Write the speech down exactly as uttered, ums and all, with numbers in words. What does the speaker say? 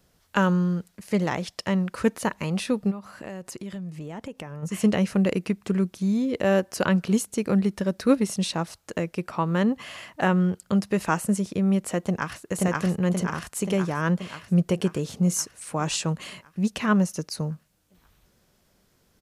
Ähm, vielleicht ein kurzer Einschub noch äh, zu Ihrem Werdegang. Sie sind eigentlich von der Ägyptologie äh, zur Anglistik und Literaturwissenschaft äh, gekommen ähm, und befassen sich eben jetzt seit den, ach- den, seit den neunzehnhundertachtziger den Jahren den mit der Gedächtnisforschung. Wie kam es dazu?